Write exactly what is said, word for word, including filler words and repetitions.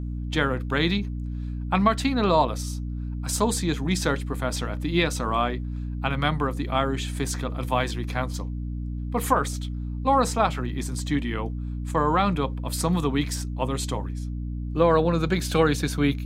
Gerard Brady, and Martina Lawless, Associate Research Professor at the E S R I and a member of the Irish Fiscal Advisory Council. But first, Laura Slattery is in studio for a roundup of some of the week's other stories. Laura, one of the big stories this week